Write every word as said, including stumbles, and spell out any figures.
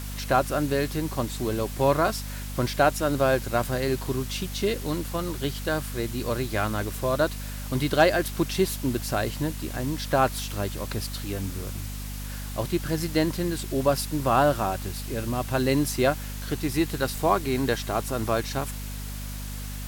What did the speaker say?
Staatsanwältin Consuelo Porras, von Staatsanwalt Rafael Curuchiche und von Richter Freddy Orellana gefordert und die drei als Putschisten bezeichnet, die einen Staatsstreich orchestrieren würden. Auch die Präsidentin des obersten Wahlrates, Irma Palencia, kritisierte das Vorgehen der Staatsanwaltschaft